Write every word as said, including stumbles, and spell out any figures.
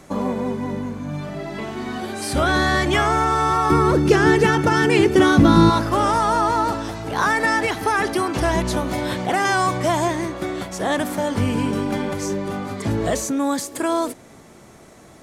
Sueño que haya pan y trabajo, que a nadie falte un techo. Creo que ser feliz es nuestro